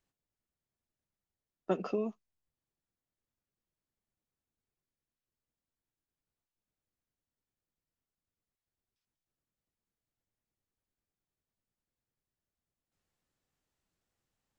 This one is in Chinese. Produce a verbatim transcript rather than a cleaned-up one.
本科。